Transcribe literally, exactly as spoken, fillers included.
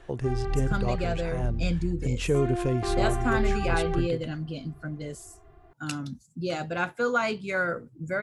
his dead come together and do this and show to face. That's kind of the idea that I'm getting from this. Um, yeah, but I feel like you're very